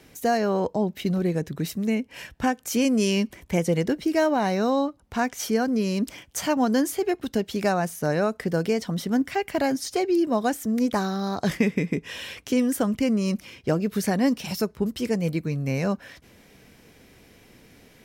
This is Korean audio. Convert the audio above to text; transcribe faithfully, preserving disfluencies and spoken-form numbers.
있어요. 어, 비 노래가 듣고 싶네. 박지혜님, 대전에도 비가 와요. 박시연님, 창원은 새벽부터 비가 왔어요. 그 덕에 점심은 칼칼한 수제비 먹었습니다. 김성태님, 여기 부산은 계속 봄비가 내리고 있네요.